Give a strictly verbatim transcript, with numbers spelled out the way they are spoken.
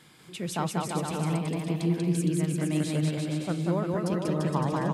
Yourself, yourself, yourself, and if you do receive information from your particular caller,